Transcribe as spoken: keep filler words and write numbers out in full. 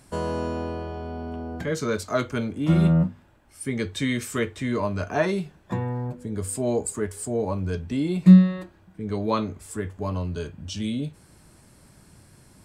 Okay, so that's open E, finger two, fret two on the A, finger four, fret four on the D, finger one, fret one on the G,